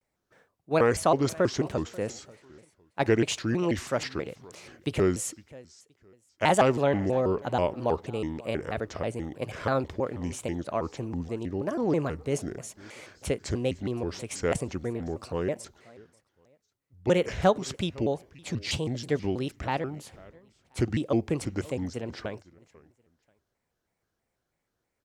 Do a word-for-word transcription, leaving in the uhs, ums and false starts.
When I saw this person post this, I got extremely frustrated because as I've learned more about marketing and advertising and how important these things are to move the needle, not only in my business, to, to make me more success and to bring me more clients, but it helps people to change their belief patterns, to be open to the things that I'm trying to do.